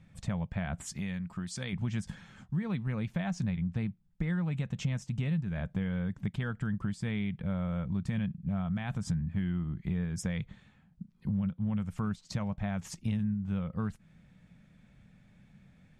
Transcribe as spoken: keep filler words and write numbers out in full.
telepaths in Crusade, which is really, really fascinating. They barely get the chance to get into that. The the character in Crusade, uh, Lieutenant uh, Matheson, who is a one one of the first telepaths in the Earth